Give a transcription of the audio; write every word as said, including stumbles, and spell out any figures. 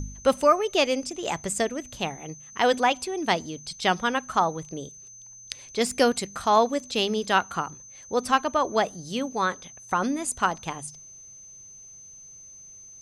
Before we get into the episode with Karen, I would like to invite you to jump on a call with me. Just go to call with jamie dot com. We'll talk about what you want from this podcast